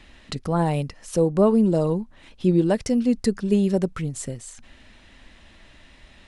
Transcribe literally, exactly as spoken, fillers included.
declined, so bowing low, he reluctantly took leave of the princess.